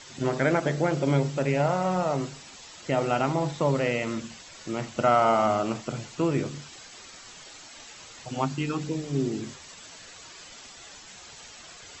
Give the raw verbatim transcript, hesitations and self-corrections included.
Macarena, te cuento, me gustaría que habláramos sobre nuestra, nuestros estudios. ¿Cómo ha sido tu,